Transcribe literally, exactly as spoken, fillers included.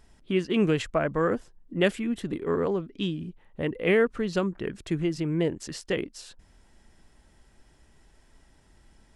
He is English by birth, nephew to the Earl of E, and heir presumptive to his immense estates.